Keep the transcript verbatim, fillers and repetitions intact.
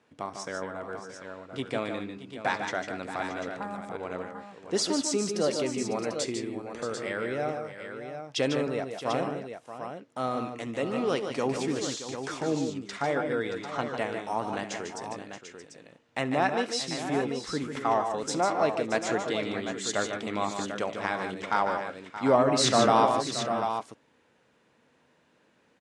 boss there or whatever. Keep going and backtrack and then find another path or whatever. This one seems to like give you one or two per area, generally up front, um, and then you like go through the comb the entire area and hunt down all the Metroids in it. And that makes you feel pretty powerful. It's not like a Metroid game where you start the game off and you don't have any power. You already start off